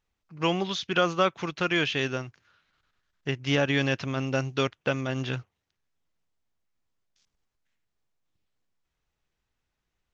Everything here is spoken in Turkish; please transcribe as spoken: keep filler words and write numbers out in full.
Romulus biraz daha kurtarıyor şeyden. E, diğer yönetmenden, dörtten bence.